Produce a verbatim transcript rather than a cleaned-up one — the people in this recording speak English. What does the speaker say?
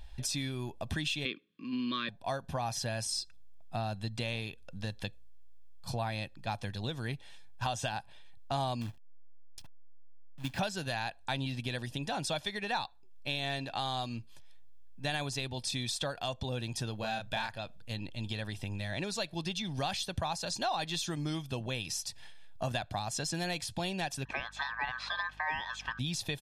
to appreciate my art process uh, the day that the client got their delivery. How's that? Um, because of that, I needed to get everything done. So I figured it out. And um, then I was able to start uploading to the web, back up and, and get everything there. And it was like, well, did you rush the process? No, I just removed the waste of that process. And then I explained that to the these fifty